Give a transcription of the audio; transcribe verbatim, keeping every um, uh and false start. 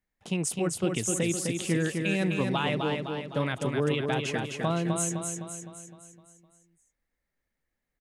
King Sportsbook is safe, secure, and reliable. Don't have to worry about your funds.